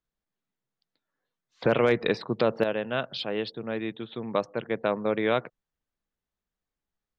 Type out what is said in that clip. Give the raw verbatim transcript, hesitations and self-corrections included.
Zerbait ezkutatzearena saihestu nahi dituzun bazterketa ondorioak